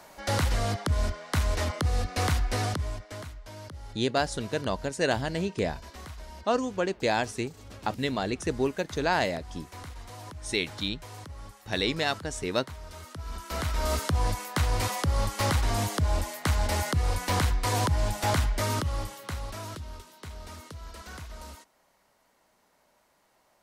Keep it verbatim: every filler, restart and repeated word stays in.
ये बात सुनकर नौकर से रहा नहीं गया और वो बड़े प्यार से अपने मालिक से बोलकर चला आया कि सेठ जी, भले ही मैं आपका सेवक।